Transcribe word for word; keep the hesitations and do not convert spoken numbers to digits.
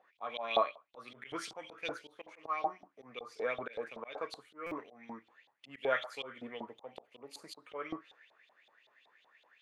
Aber also eine gewisse Kompetenz muss man schon haben, um das Erbe der Eltern weiterzuführen, um die Werkzeuge, die man bekommt, auch benutzen zu können.